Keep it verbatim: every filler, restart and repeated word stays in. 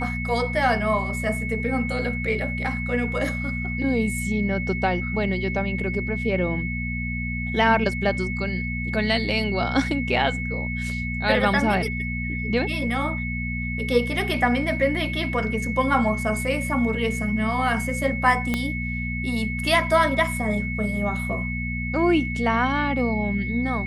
mascota, no, o sea, se te pegan todos los pelos, qué asco, no puedo. Uy, sí, no, total. Bueno, yo también creo que prefiero lavar los platos con, con la lengua. Qué asco. A ver, Pero vamos a también ver. depende de Dime. qué, ¿no? Que creo que también depende de qué, porque supongamos, haces hamburguesas, ¿no? Haces el patty y queda toda grasa después debajo. Uy, claro. No.